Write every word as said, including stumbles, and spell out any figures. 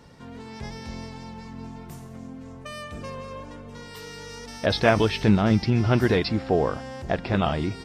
Established in nineteen eighty-four, at Kenai,